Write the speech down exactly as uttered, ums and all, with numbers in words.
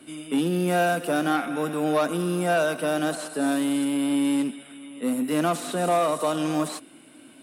إياك نعبد وإياك نستعين اهدنا الصراط المستقيم